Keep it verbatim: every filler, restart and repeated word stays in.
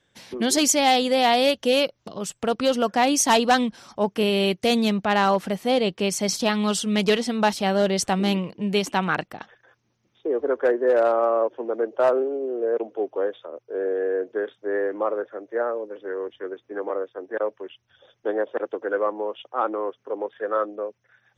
Non sei se a idea é que os propios locais saiban o que teñen para ofrecer e que sexan os mellores embaixadores tamén desta marca. Sí, eu creo que a idea fundamental é un pouco esa. Eh, desde Mar de Santiago, desde o seu destino Mar de Santiago, pois ben é certo que levamos anos promocionando